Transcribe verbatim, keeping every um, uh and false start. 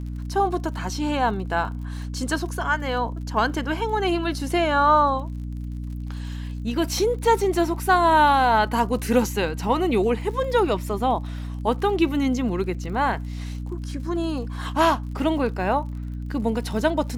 처음부터 다시 해야 합니다. 진짜 속상하네요. 저한테도 행운의 힘을 주세요. 이거 진짜 진짜 속상하다고 들었어요. 저는 이걸 해본 적이 없어서 어떤 기분인지 모르겠지만 그 기분이 아 그런 걸까요? 그 뭔가 저장 버튼